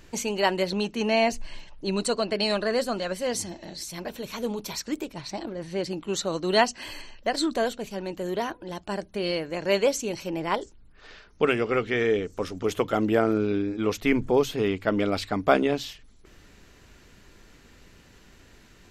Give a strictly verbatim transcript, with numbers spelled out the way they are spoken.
sin grandes mítines y mucho contenido en redes donde a veces se han reflejado muchas críticas, ¿eh? A veces incluso duras. ¿Le ha resultado especialmente dura la parte de redes y en general? Bueno, yo creo que, por supuesto, cambian los tiempos, eh, cambian las campañas.